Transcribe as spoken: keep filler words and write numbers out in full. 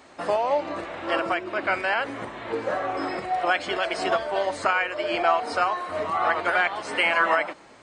Full, and if I click on that, it'll actually let me see the full side of the email itself. Or I can go back to standard where I can